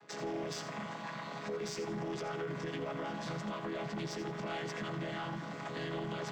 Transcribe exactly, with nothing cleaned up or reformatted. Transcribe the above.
Force, forty-seven bulls, one hundred thirty-one runs, so it's not real optimistic, the players come down, and almost